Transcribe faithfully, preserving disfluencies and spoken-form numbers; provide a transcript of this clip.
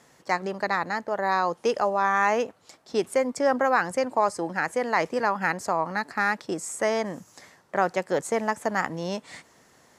จากริมกระดาษหน้าตัวเราติ๊กเอาไว้ขีดเส้นเชื่อมระหว่างเส้นคอสูงหาเส้นไหล่ที่เราหารสองนะคะขีดเส้นเราจะเกิดเส้นลักษณะนี้